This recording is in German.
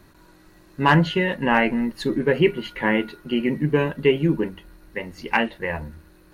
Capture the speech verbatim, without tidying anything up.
Manche neigen zur Überheblichkeit gegenüber der Jugend, wenn sie alt werden.